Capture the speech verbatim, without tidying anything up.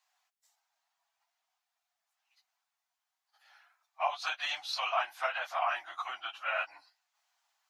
Außerdem soll ein Förderverein gegründet werden.